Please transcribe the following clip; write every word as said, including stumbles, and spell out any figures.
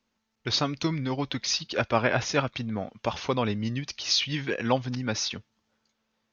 Le symptôme neurotoxique apparaît assez rapidement, parfois dans les minutes qui suivent l'envenimation.